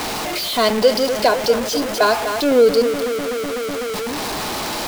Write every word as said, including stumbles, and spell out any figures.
handed his captaincy back to Rodin.